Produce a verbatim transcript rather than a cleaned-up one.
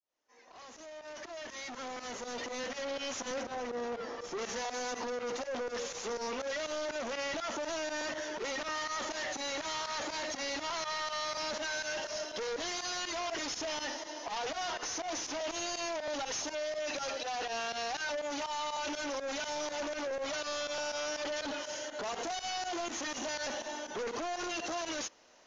Asekerin sevdayı size kurtuluş sunuyor hilafet, hilafet, hilafet, hilafet. Geliyor işte ayak sesleri ulaşır göklere. Uyanın, uyanın, uyanın. Katılın size bu kurtuluş.